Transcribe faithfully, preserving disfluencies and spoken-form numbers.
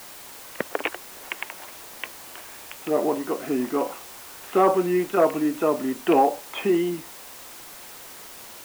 So that what you've got here, you've got w w w dot t